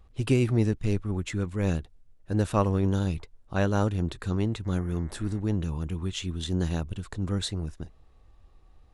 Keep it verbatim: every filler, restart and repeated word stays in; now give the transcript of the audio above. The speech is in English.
He gave me the paper which you have read, and the following night I allowed him to come into my room through the window under which he was in the habit of conversing with me.